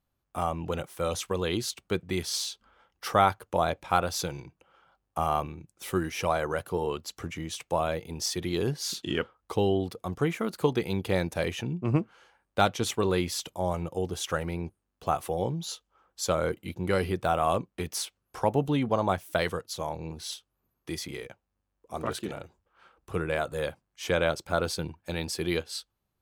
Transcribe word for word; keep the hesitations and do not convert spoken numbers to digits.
um, when it first released, but this track by Patterson um, through Shire Records, produced by Insidious, yep. called, I'm pretty sure it's called The Incantation. Mm-hmm. That just released on all the streaming platforms. So you can go hit that up. It's probably one of my favorite songs this year. I'm Fuck just going to yeah. put it out there. Shout outs Patterson and Insidious.